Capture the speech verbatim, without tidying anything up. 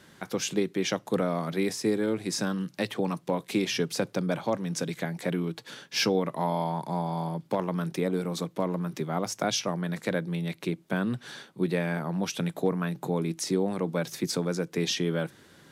sajátos lépés akkora részéről, hiszen egy hónappal később, szeptember harmincadikán került sor a, a parlamenti, előrehozott parlamenti választásra, amelynek eredményeképpen ugye a mostani kormánykoalíció Robert Fico vezetésével